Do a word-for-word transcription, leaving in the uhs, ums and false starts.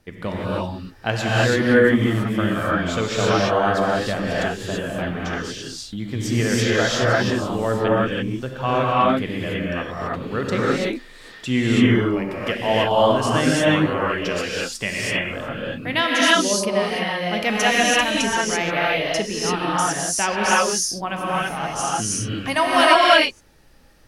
They've gone. As you carry me from the inferno, so shall I rise my death to defend my riches. You can see their stretches more beneath the cog, indicating that they rotate. Do you like get all on this thing, or are you just like standing in front of it? Right now, I'm just looking at it. Like I'm definitely tempted to write it. To be honest, that was that was one of my thoughts. Mm-hmm. I don't want to.